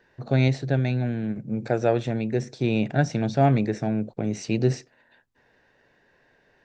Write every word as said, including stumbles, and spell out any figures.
Eu conheço também um, um casal de amigas que, assim, não são amigas, são conhecidas,